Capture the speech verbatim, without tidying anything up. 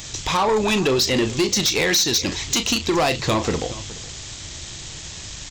power windows, and a vintage air system to keep the ride comfortable.